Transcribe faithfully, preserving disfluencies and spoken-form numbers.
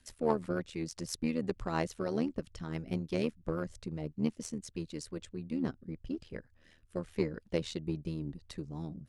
four virtues, disputed the prize for a length of time, and gave birth to magnificent speeches which we do not repeat here, for fear they should be deemed too long.